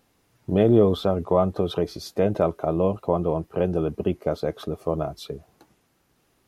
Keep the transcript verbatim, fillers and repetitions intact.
Melio usar guantos resistente al calor quando on prende le briccas ex le fornace.